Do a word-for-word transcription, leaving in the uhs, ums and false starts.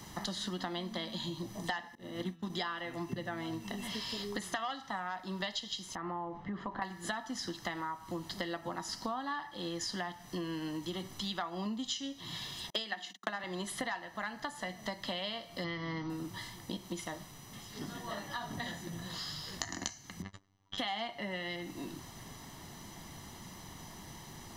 assolutamente da ripudiare completamente. Questa volta invece ci siamo più focalizzati sul tema appunto della buona scuola e sulla mh, direttiva undici e la circolare ministeriale quarantasette che ehm, mi, mi serve che eh,